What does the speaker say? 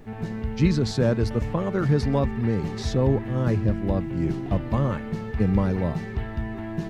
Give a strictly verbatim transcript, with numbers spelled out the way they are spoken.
Jesus said, "As the Father has loved me, so I have loved you. Abide in my love."